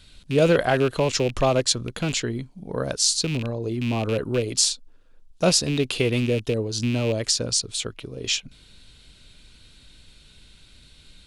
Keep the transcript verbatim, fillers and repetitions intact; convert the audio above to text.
The other agricultural products of the country were at similarly moderate rates, thus indicating that there was no excess of circulation.